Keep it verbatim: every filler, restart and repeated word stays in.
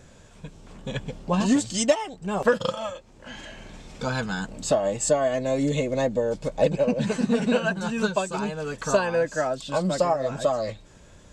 What happened? Did you see that? No. For Go ahead, Matt. Sorry, sorry. I know you hate when I burp. I know. You don't have to do the, the fucking sign of the cross. Sign of the cross. Just I'm sorry. I'm sorry.